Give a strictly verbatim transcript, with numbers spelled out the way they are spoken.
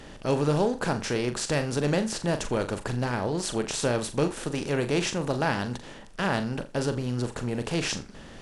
Over the whole country extends an immense network of canals which serves both for the irrigation of the land and as a means of communication.